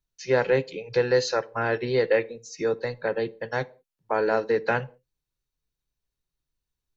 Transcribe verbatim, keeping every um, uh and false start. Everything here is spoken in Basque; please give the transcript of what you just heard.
Frantziarrek ingeles armadari eragin zioten garaipenak baladetan.